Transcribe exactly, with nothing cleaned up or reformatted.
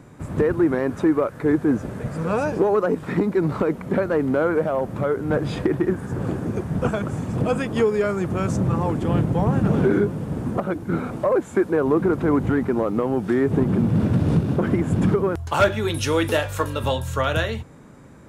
It's deadly, man. Two buck Coopers. Right. What were they thinking? Like, don't they know how potent that shit is? I think you're the only person in the whole joint buying it. Like, I was sitting there looking at people drinking like normal beer thinking, what he's doing. I hope you enjoyed that from the Vault Friday.